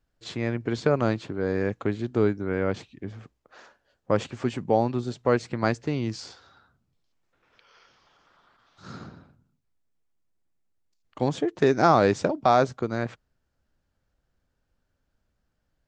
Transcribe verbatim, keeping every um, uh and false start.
Tinha impressionante, velho. É coisa de doido, velho. Eu acho que, eu acho que futebol é um dos esportes que mais tem isso. Com certeza. Não, esse é o básico, né?